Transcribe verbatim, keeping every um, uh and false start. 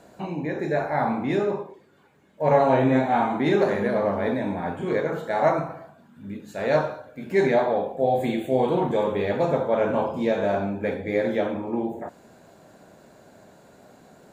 Dia tidak ambil, orang lain yang ambil, akhirnya orang lain yang maju. Akhirnya sekarang saya pikir ya Oppo, Vivo itu jauh lebih hebat daripada Nokia dan BlackBerry yang dulu.